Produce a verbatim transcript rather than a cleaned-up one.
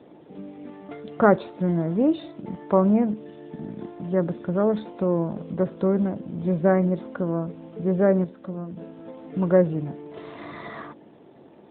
качественная вещь, вполне, я бы сказала, что достойна дизайнерского, дизайнерского магазина.